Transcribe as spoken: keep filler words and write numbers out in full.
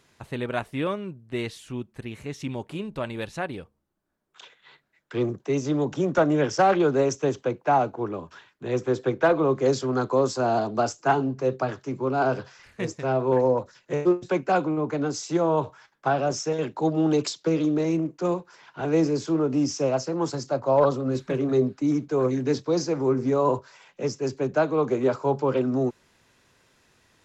la celebración de su trigésimo quinto aniversario. trigésimo quinto aniversario de este espectáculo, de este espectáculo que es una cosa bastante particular. Estaba, es un espectáculo que nació para ser como un experimento. A veces uno dice, hacemos esta cosa, un experimentito, y después se volvió este espectáculo que viajó por el mundo.